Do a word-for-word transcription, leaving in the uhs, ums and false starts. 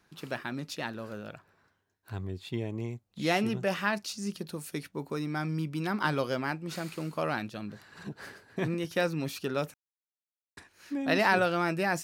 که به همه چی علاقه دارم. همه چی یعنی یعنی به هر چیزی که تو فکر بکنی من میبینم علاقه‌مند میشم که اون کار رو انجام بدم. این یکی از مشکلات. ولی علاقه‌مندی اصلا